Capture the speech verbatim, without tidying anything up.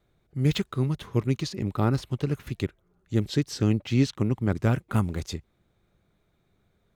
مےٚ چھ قیمت ہُرنہٕ کس امکانس متعلق فکر ییٚمہ سۭتۍ سٲنۍ چیز کٕننک مقدار کم گژھِ۔